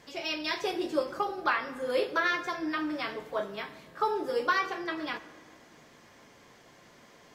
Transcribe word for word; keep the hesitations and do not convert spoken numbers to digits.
Cho em nhá, trên thị trường không bán dưới ba trăm năm mươi ngàn một quần nhá, không dưới ba trăm năm mươi ngàn.